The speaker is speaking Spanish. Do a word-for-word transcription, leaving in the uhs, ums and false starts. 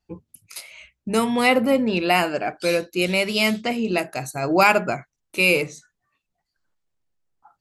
No muerde ni ladra, pero tiene dientes y la casa guarda. ¿Qué es?